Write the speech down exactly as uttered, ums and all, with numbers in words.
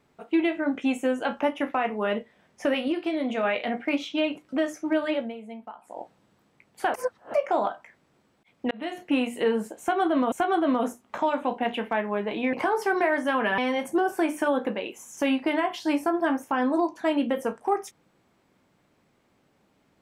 a few different pieces of petrified wood so that you can enjoy and appreciate this really amazing fossil. So, take a look. Now this piece is some of the most some of the most colorful petrified wood that you. It comes from Arizona and it's mostly silica based, so you can actually sometimes find little tiny bits of quartz.